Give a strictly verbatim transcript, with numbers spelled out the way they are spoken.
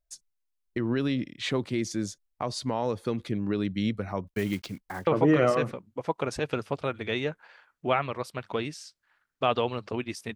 it really showcases how small a film can really be but how big it can actually بفكر طبيعي اه اسافر بفكر اسافر الفتره اللي جايه واعمل راس مال كويس بعد عمر طويل يسند